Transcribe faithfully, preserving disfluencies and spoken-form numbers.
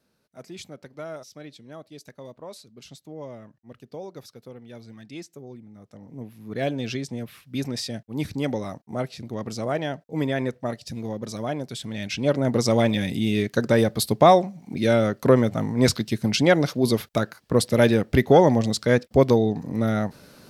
Отлично. Тогда, смотрите, у меня вот есть такой вопрос. Большинство маркетологов, с которыми я взаимодействовал именно там, ну, в реальной жизни, в бизнесе, у них не было маркетингового образования. У меня нет маркетингового образования, то есть у меня инженерное образование. И когда я поступал, я, кроме там нескольких инженерных вузов, так просто ради прикола, можно сказать, подал на